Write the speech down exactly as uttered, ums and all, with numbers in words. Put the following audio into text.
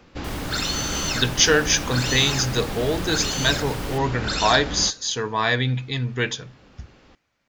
The church contains the oldest metal organ pipes surviving in Britain.